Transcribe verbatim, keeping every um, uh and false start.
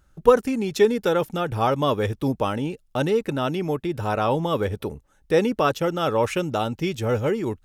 ઉપરથી નીચેની તરફના ઢાળમાં વહેતું પાણી અનેક નાની મોટી ધારાઓમાં વહેતું તેની પાછળના રોશનદાનથી ઝળહળી ઊઠ